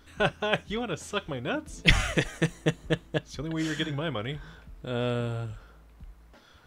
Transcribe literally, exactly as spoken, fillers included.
You want to suck my nuts? It's the only way you're getting my money. Uh...